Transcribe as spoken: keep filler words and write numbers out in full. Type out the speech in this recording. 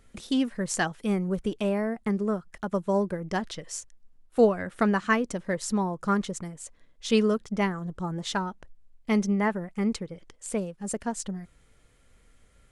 heave herself in with the air and look of a vulgar duchess, for from the height of her small consciousness she looked down upon the shop, and never entered it save as a customer.